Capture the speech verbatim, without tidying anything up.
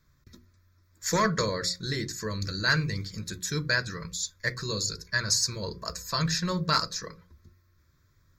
Four doors lead from the landing into two bedrooms, a closet and a small but functional bathroom.